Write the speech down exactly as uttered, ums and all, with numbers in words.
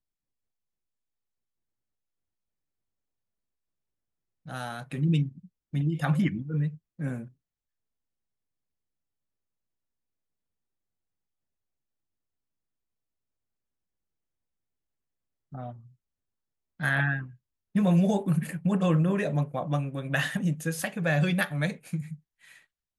À, kiểu như mình mình đi thám hiểm luôn đấy. Ừ. À, à nhưng mà mua mua đồ lưu niệm bằng quả bằng bằng đá thì xách về hơi nặng đấy.